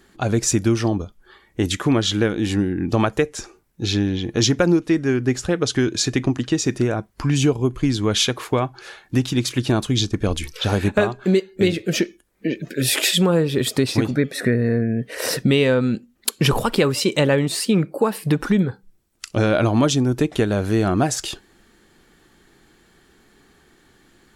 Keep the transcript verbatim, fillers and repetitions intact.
avec ses deux jambes. Et du coup, moi, je, je dans ma tête, j'ai, j'ai pas noté de, d'extrait parce que c'était compliqué. C'était à plusieurs reprises où à chaque fois, dès qu'il expliquait un truc, j'étais perdu. J'arrivais pas. Euh, mais mais et... je, je, je, excuse-moi, je, je t'ai, je t'ai oui. coupé parce que. Mais euh, je crois qu'il y a aussi, elle a aussi une coiffe de plumes. Euh, alors moi, j'ai noté qu'elle avait un masque.